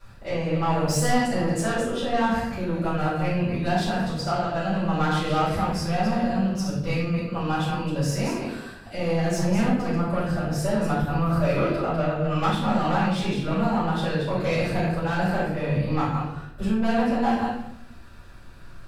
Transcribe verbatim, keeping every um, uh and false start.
מה הוא עושה, איזה צוות הוא שייך, כאילו גם להבין, בגלל שאנחנו סטארט-אפ, אין לנו ממש היררכיה מסוימת, אין לנו צוותים ממש מונדסים, אז עניין אותי מה כל אחד עושה, ומה תחום האחריות, אבל ממש מהרמה אישית, לא מהרמה של, אוקיי, איך אני פונה לך ועם מה, פשוט באמת לדעת.